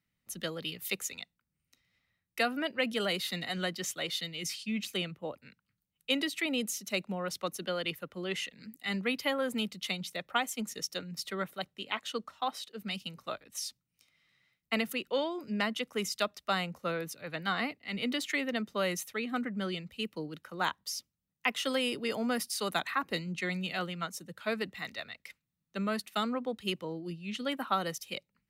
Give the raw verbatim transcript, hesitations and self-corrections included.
ability of fixing it. Government regulation and legislation is hugely important. Industry needs to take more responsibility for pollution, and retailers need to change their pricing systems to reflect the actual cost of making clothes. And if we all magically stopped buying clothes overnight, an industry that employs three hundred million people would collapse. Actually, we almost saw that happen during the early months of the COVID pandemic. The most vulnerable people were usually the hardest hit,